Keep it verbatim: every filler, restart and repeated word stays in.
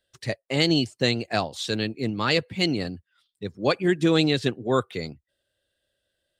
to anything else. And in, in my opinion, if what you're doing isn't working,